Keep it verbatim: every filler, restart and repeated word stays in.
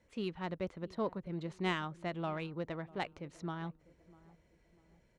"Steve had a bit of a talk with him just now," said Laurie with a reflective smile.